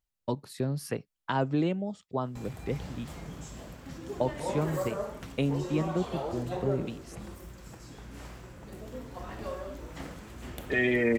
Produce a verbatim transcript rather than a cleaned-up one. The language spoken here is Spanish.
Opción C, hablemos cuando estés listo. Opción D, entiendo tu punto de vista. Eh,